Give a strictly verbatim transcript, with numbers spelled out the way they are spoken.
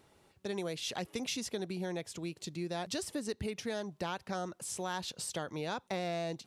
But anyway, I think she's going to be here next week to do that. Just visit patreon.com slash startmeup and